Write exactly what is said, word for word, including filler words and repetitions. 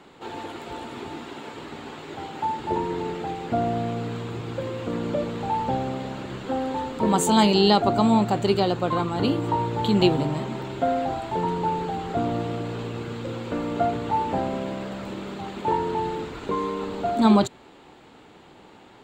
மசாலா எல்லா பக்கமும் கத்திரிக்காயில் படுற மாதிரி கிண்டி விடுங்க. நம்ம